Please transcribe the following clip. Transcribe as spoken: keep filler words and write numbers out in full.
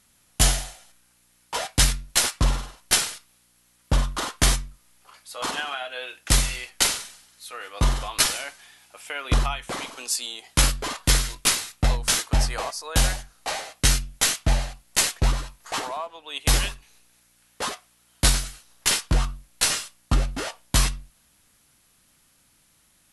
So I've now added a, sorry about the bump there, a fairly high frequency, low frequency oscillator. Probably hear it.